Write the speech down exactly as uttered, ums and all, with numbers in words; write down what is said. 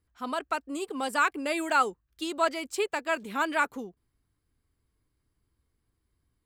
हमर पत्नीक मजाक नहि उड़ाउ! की बजैत छी तकर ध्यान राखू!